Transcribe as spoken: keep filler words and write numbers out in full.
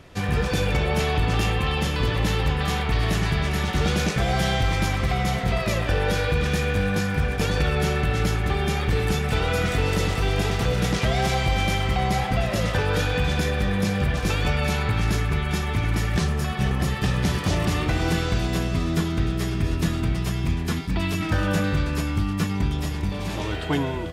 Twin